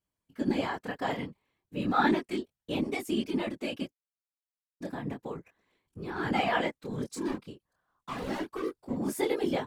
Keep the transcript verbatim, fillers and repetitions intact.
ക്കുന്ന യാത്രക്കാരൻ വിമാനത്തിൽ എന്റെ സീറ്റിനടുത്തേക്ക് കണ്ടപ്പോൾ ഞാൻ അയാളെ തുറച്ചു നോക്കി. അയാൾക്കൊരു കൂസലുമില്ല.